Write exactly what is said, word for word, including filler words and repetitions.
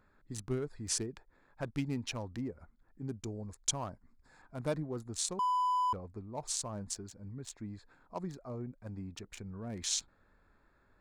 His birth, he said, had been in Chaldea in the dawn of time, and that he was the sole of the lost sciences and mysteries of his own and the Egyptian race.